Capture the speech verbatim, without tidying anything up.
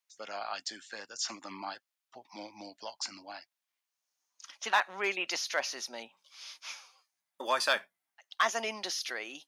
but uh, I do fear that some of them might put more more blocks in the way. See, that really distresses me. Why so? As an industry,